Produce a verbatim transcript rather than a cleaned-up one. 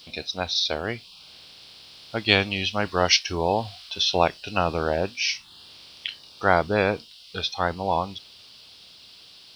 think it's necessary. Again, use my brush tool to select another edge. Grab it, this time along